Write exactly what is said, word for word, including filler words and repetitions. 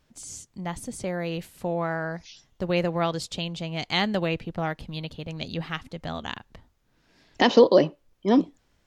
necessary for the way the world is changing and the way people are communicating that you have to build up. Absolutely. Yeah.